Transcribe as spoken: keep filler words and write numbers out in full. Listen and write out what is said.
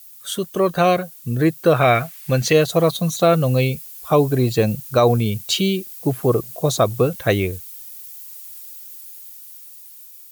सूत्रधार नृत्यहा मोनसे सरासनस्रा नङै फावगिरिजों गावनि थि गुफुर खसाब्बो थायो।